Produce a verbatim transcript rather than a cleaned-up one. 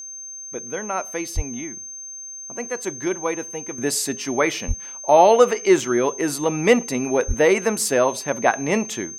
but they're not facing you. I think that's a good way to think of this situation. All of Israel is lamenting what they themselves have gotten into.